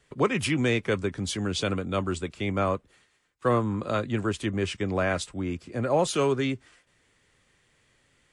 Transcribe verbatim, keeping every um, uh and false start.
What did you make of the consumer sentiment numbers that came out from uh, University of Michigan last week? And also the